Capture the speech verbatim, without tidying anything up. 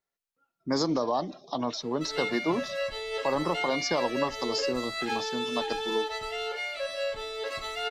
Més endavant, en els següents capítols, farem referència a algunes de les seves afirmacions en aquest volum.